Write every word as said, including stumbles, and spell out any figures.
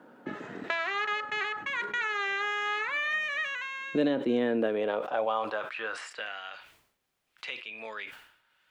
Then at the end, I mean, I, I wound up just uh, taking Maury